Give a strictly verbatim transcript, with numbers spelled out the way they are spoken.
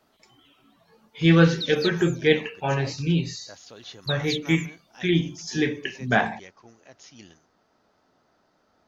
He was able to get on his knees, dass solche but he Maßnahmen einen quickly slipped back. Wirkung erzielen.